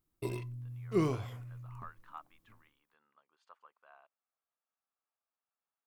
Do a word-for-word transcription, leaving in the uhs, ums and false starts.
the New York Times as a hard copy to read and like stuff like that.